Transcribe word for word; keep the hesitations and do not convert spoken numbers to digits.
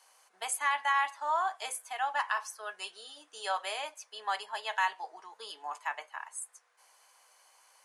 به سردردها، اضطراب افسردگی، دیابت، بیماری‌های قلب و عروقی مرتبط است.